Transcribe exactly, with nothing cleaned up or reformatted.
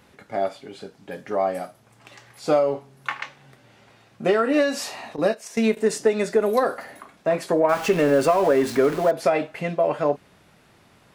capacitors that, that dry up. So there it is. Let's see if this thing is going to work. Thanks for watching, and as always, go to the website pinball help.